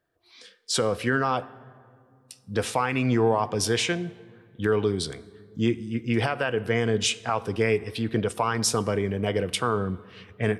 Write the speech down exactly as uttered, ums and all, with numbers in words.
So if you're not defining your opposition, you're losing. You, you, you have that advantage out the gate if you can define somebody in a negative term and